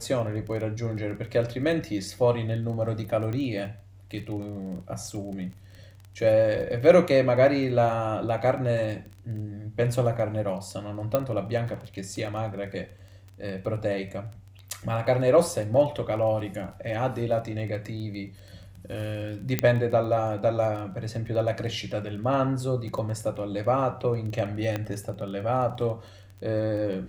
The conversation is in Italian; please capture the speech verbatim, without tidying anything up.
li puoi raggiungere, perché altrimenti sfori nel numero di calorie che tu assumi. Cioè, è vero che magari la, la carne, mh, penso alla carne rossa, no? Non tanto la bianca perché sia magra che eh, proteica, ma la carne rossa è molto calorica e ha dei lati negativi. Eh, dipende dalla, dalla, per esempio dalla crescita del manzo, di come è stato allevato, in che ambiente è stato allevato. Eh,